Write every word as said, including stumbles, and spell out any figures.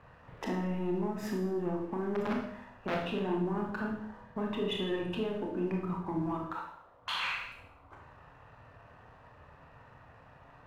Tarehe mosi mwezi wa kwanza ya kila mwaka watu husherehekea kupinduka kwa mwaka.